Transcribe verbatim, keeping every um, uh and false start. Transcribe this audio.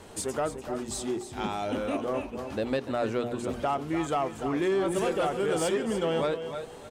C'est quatre policiers. Ah, euh, donc, des maîtres nageurs, tout ça. T'amuses à voler. Ah, c'est vrai qu'il y a de la